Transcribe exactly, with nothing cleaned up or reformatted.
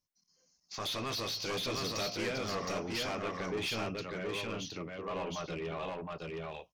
Façanes estretes de tàpia arrebossada que deixen entreveure el material.